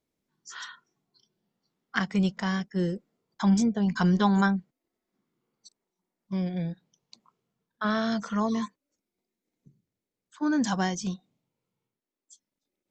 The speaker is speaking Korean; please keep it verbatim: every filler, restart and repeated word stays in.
아, 그니까 그 정신적인 감정망. 응, 응. 아, 그러면 손은 잡아야지.